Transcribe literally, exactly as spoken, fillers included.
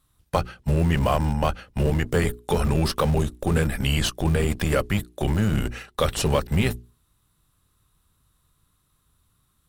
Muumi mamma, muumi Peikko, Nuuska Muikkunen, Niiskuneiti ja Pikku Myy katsovat miet...